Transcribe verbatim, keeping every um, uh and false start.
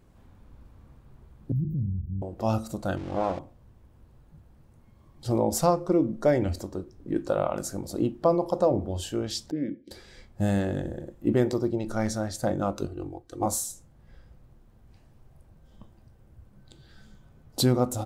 パークトタイムはそのサークル外の人と言ったらあれですけども、その一般の方を募集して、えー、イベント的に開催したいなというふうに思ってます。じゅうがつ